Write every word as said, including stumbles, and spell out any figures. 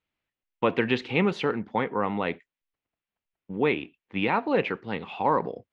But there just came a certain point where I'm like, wait, the Avalanche are playing horrible.